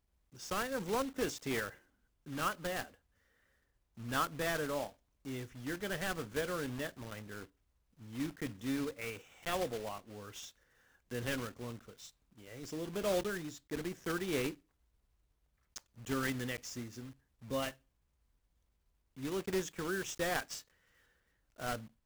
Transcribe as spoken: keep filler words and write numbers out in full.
The sign of Lundqvist here, not bad. Not bad at all. If you're going to have a veteran netminder, you could do a hell of a lot worse than Henrik Lundqvist. Yeah, he's a little bit older. He's going to be thirty-eight during the next season. But you look at his career stats. Uh,